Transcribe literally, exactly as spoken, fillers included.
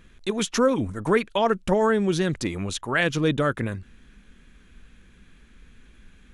It was true. The great auditorium was empty and was gradually darkening.